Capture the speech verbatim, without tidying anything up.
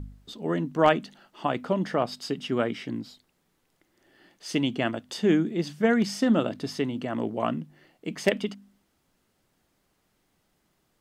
or in bright, high contrast situations. Cine Gamma two is very similar to Cine Gamma one, except it